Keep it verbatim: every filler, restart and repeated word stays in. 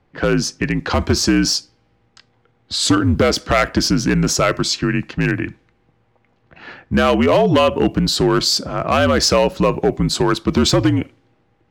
because it encompasses certain best practices in the cybersecurity community. Now, we all love open source. Uh, I myself love open source, but there's something